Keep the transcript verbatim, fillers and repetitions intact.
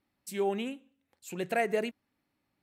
sulle tre derivazioni